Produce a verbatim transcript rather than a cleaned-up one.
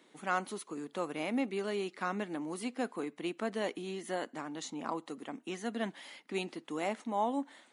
U Francuskoj u to vreme bila je i kamerna muzika koju pripada i za današnji autogram izabran kvintetu F-molu,